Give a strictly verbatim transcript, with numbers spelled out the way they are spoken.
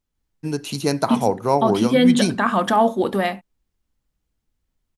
真的提前打提好招哦，呼，要预提前打定。打好招呼，对。